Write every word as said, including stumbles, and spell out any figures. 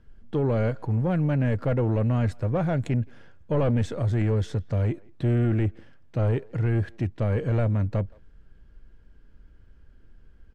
Tulee, kun vain menee kadulla naista vähänkin olemisasioissa tai tyyli tai ryhti tai elämäntapa.